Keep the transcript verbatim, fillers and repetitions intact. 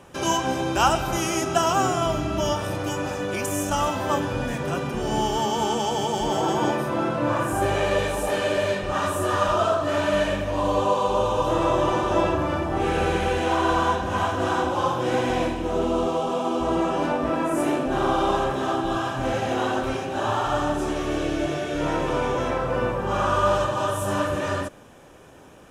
Da vida ao morto e salva o pecador. Assim se passa o tempo e a cada momento se torna uma realidade. A nossa grande